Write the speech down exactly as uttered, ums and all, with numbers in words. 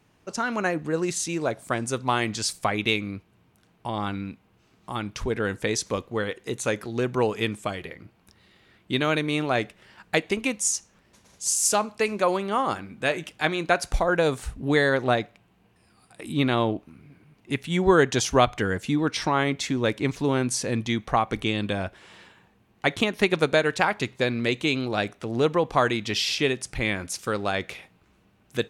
the time when I really see like friends of mine just fighting on on Twitter and Facebook where it's like liberal infighting. You know what I mean? Like, I think it's something going on. That I mean, that's part of where, like, you know, if you were a disruptor, if you were trying to like influence and do propaganda, I can't think of a better tactic than making like the Liberal Party just shit its pants for like the